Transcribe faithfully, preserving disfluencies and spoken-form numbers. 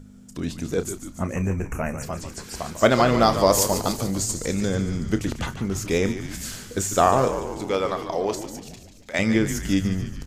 durchgesetzt. Am Ende mit dreiundzwanzig zu zwanzig. Meiner Meinung nach war es von Anfang bis zum Ende ein wirklich packendes Game. Es sah sogar danach aus, dass sich die Bengals gegen